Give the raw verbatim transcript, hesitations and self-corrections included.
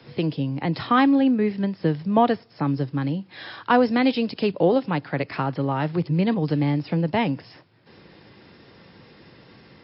thinking and timely movements of modest sums of money, I was managing to keep all of my credit cards alive with minimal demands from the banks.